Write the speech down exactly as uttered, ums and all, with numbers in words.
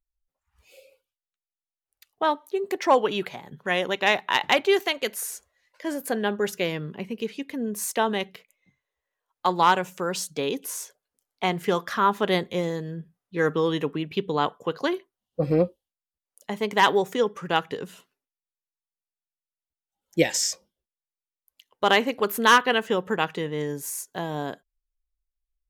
Well, you can control what you can, right? Like, I, I, I do think it's, because it's a numbers game, I think if you can stomach a lot of first dates and feel confident in your ability to weed people out quickly, mm-hmm. I think that will feel productive. Yes. But I think what's not going to feel productive is uh,